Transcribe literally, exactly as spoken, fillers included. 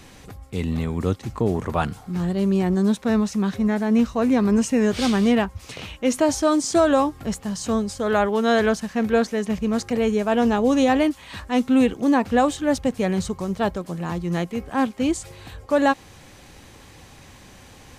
El neurótico urbano. Madre mía, no nos podemos imaginar a Annie Hall llamándose de otra manera. Estas son solo, estas son solo algunos de los ejemplos, les decimos, que le llevaron a Woody Allen a incluir una cláusula especial en su contrato con la United Artists, con la